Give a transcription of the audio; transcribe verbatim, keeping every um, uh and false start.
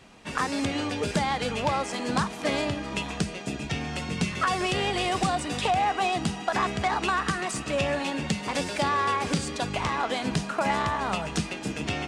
I knew that it wasn't my thing. I really wasn't caring, but I felt my eyes staring at a guy who stuck out in the crowd.